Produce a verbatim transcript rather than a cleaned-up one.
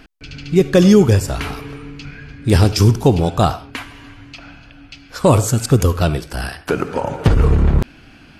ये कलयुग है साहब, यहां झूठ को मौका और सच को धोखा मिलता है।